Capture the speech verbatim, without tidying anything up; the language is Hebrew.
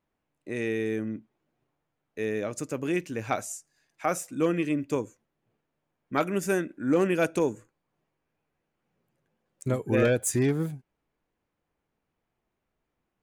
ארצות הברית להס. האס לא נראים טוב. מגנוסן לא נראה טוב. לא, הוא לא יציב.